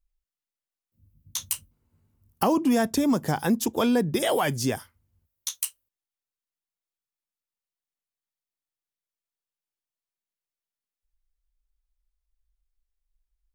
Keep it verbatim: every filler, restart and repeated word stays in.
Audu ya taimaka an ci ƙwallo da yawa jiya.